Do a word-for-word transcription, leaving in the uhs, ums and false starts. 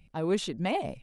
I wish it may.